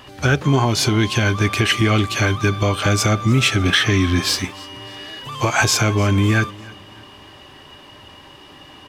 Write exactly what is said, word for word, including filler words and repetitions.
بعد محاسبه کرده که خیال کرده با غضب میشه به خیر رسید، با عصبانیت